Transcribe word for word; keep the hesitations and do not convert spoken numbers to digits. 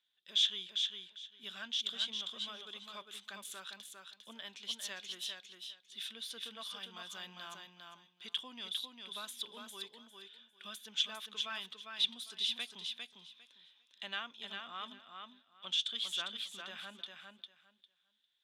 Er schrie, er schrie. Ihre Hand strich ihm noch immer über den Kopf, ganz sacht, ganz sacht, unendlich zärtlich. zärtlich. Sie flüsterte noch einmal seinen Namen. Petronius, du warst so unruhig. Du hast im Schlaf geweint. Ich musste dich wecken. Er nahm ihren Arm und strich sanft mit der Hand